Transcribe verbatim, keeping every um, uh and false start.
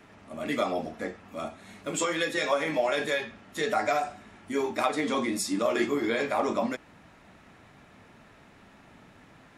係咪？呢個係我目的，係嘛？咁所以咧，即係我希望咧，即係即係大家要搞清楚件事咯。你如果而家搞到咁咧，